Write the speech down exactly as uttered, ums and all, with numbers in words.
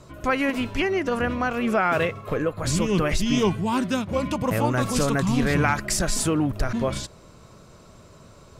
Un paio di piani dovremmo arrivare. Quello qua sotto è Dio, guarda quanto profondo è una zona di relax assoluta. Posso...